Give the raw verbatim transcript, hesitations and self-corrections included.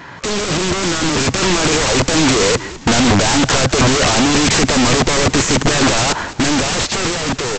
ಹಿಂದೆ ನಾನು ರಿಟರ್ನ್ ಮಾಡಿರೋ ಐಟಮ್ಗೆ ನನ್ನ ಬ್ಯಾಂಕ್ ಖಾತೆಗೆ ಅನಿರೀಕ್ಷಿತ ಮರುಪಾವತಿ ಸಿಕ್ಕಿದಾಗ ನಂಗೆ ಆಶ್ಚರ್ಯ ಆಯಿತು.